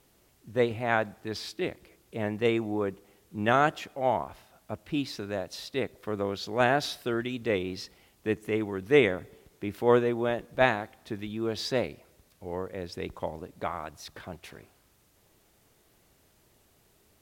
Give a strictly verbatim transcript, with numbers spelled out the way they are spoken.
they had this stick, and they would notch off a piece of that stick for those last thirty days that they were there before they went back to the U S A, or as they called it, God's country.